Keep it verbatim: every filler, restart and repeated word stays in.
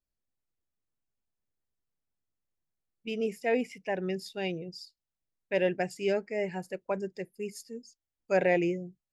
Viniste a visitarme en sueños, pero el vacío que dejaste cuando te fuiste fue realidad.